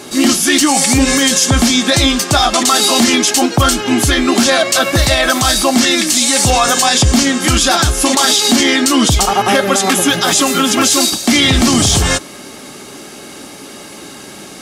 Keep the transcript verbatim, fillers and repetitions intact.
Music houve momentos na vida em que estava mais ou menos, como quando comecei no rap, até era mais ou menos. E agora mais que menos, eu já sou mais que menos. Rappers que se acham grandes mas são pequenos.